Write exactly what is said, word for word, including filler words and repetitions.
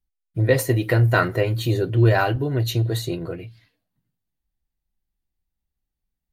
In veste di cantante ha inciso due album e cinque singoli.